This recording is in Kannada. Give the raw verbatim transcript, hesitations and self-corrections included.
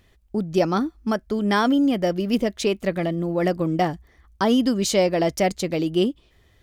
ಉದ್ಯಮ ಮತ್ತು ನಾವೀನ್ಯದ ವಿವಿಧ ಕ್ಷೇತ್ರಗಳನ್ನು ಒಳಗೊಂಡ ಐದು ವಿಷಯಗಳ ಚರ್ಚೆಗಳಿಗೆ